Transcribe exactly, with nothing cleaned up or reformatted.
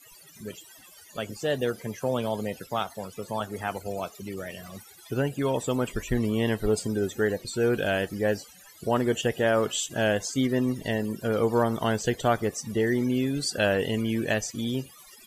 which, like you said, they're controlling all the major platforms, so it's not like we have a whole lot to do right now. So thank you all so much for tuning in and for listening to this great episode. Uh, if you guys want to go check out uh, Steven and uh, over on, on his TikTok, it's Dairy Muse, uh, M U S E.